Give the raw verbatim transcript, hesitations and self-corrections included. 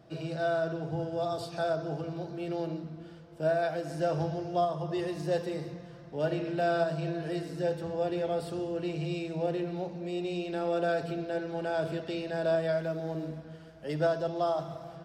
آله وأصحابه المؤمنون، فأعزهم الله بعزته، ولله العزة ولرسوله وللمؤمنين ولكن المنافقين لا يعلمون. عباد الله،